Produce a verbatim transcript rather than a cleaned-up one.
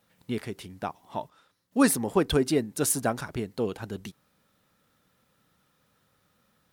你也可以听到。好，为什么会推荐这四张卡片，都有它的理由。